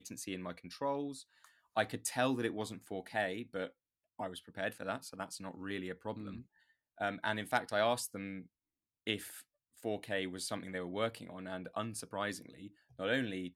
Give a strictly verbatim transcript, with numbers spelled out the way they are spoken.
latency in my controls. I could tell that it wasn't four K, but I was prepared for that, so that's not really a problem. Mm. Um, and in fact, I asked them if four K was something they were working on, and unsurprisingly, not only